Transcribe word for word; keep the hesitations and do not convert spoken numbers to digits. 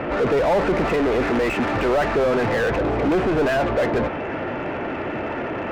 but they also contain the information to direct their own inheritance. And this is an aspect of